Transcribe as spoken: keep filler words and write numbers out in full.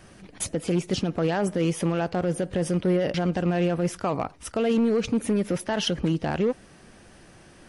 Specjalistyczne pojazdy i symulatory zaprezentuje żandarmeria wojskowa. Z kolei miłośnicy nieco starszych militariów